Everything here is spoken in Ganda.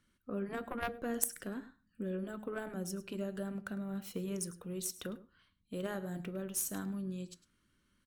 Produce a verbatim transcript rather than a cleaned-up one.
Olunaku lwa Paska lwe lunaku lw'amazuukira ga Mukama waffe Yezu Kristo era abantu balussaamu nnyo